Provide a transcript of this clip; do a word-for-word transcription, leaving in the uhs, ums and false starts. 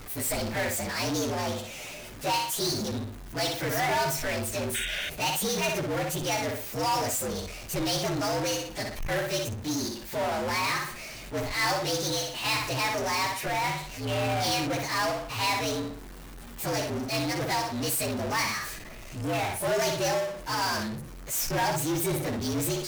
It's the same person. I mean, like, that team, like for Scrubs, for instance, that team had to work together flawlessly to make a moment the perfect beat for a laugh without making it have to have a laugh track, yeah. and without having to, like, and without missing the laugh. Yes. Or, like, they'll, um, Scrubs uses the music